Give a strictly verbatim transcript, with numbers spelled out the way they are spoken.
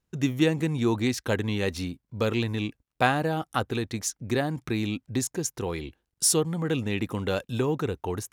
ദിവ്യാംഗൻ Yogesh കഠുനിയാജി ബെർലിനിൽ para athletics grant പ്രിയിൽ discuss ത്രോയിൽ സ്വർണ്ണ medal നേടിക്കൊണ്ട് ലോക record സ്ഥാപിച്ചു.